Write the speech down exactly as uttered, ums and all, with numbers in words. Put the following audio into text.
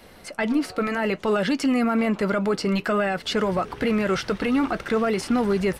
Одни вспоминали положительные моменты в работе Николая Овчарова, к примеру, что при нем открывались новые детские